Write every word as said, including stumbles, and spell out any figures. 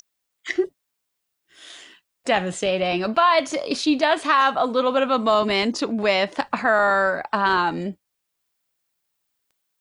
Devastating. But she does have a little bit of a moment with her um